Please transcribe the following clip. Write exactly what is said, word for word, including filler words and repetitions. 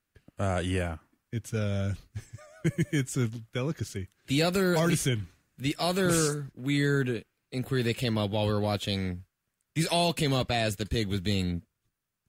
Uh, yeah. It's a, it's a delicacy. The other... Artisan. The, the other weird inquiry that came up while we were watching... These all came up as the pig was being